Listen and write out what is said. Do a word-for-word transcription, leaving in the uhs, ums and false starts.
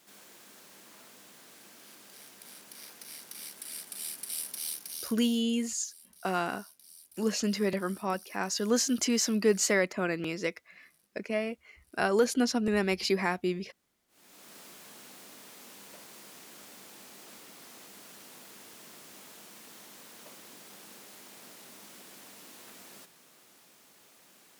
please uh, listen to a different podcast or listen to some good serotonin music, okay? Uh, listen to something that makes you happy. Because